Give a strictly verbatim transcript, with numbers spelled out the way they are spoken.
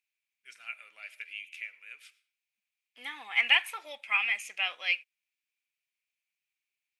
is not a life that he can live. No, and that's the whole promise about, like,